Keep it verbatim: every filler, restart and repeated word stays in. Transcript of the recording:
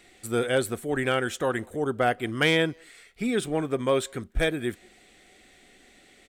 the, as the 49ers starting quarterback. And, man, he is one of the most competitive